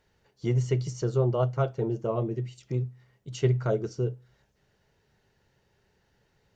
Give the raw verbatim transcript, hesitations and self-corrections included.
yedi sekiz sezon daha tertemiz devam edip hiçbir içerik kaygısı